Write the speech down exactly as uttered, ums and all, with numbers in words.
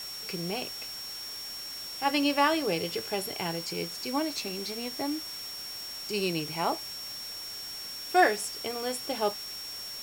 you can make. Having evaluated your present attitudes, do you want to change any of them? Do you need help? First, enlist the help